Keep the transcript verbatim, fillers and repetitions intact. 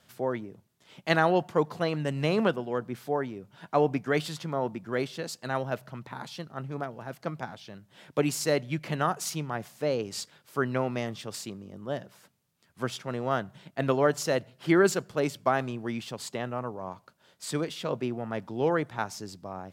for you. And I will proclaim the name of the Lord before you. I will be gracious to whom I will be gracious, and I will have compassion on whom I will have compassion. But he said, you cannot see my face, for no man shall see me and live. Verse twenty-one, and the Lord said, here is a place by me where you shall stand on a rock. So it shall be when my glory passes by